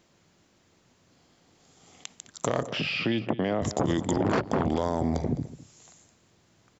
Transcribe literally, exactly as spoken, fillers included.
как сшить мягкую игрушку ламу